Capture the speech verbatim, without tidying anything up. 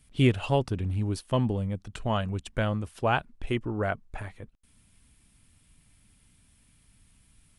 He had halted and he was fumbling at the twine which bound the flat, paper-wrapped packet.